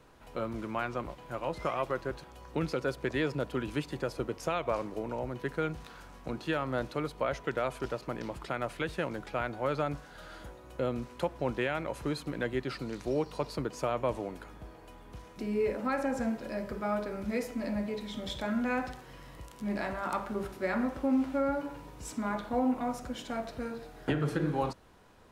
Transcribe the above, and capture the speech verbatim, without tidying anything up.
ähm, gemeinsam herausgearbeitet. Uns als S P D ist es natürlich wichtig, dass wir bezahlbaren Wohnraum entwickeln. Und hier haben wir ein tolles Beispiel dafür, dass man eben auf kleiner Fläche und in kleinen Häusern ähm, topmodern, auf höchstem energetischen Niveau trotzdem bezahlbar wohnen kann. Die Häuser sind äh, gebaut im höchsten energetischen Standard mit einer Abluft-Wärmepumpe, Smart Home ausgestattet. Hier befinden wir uns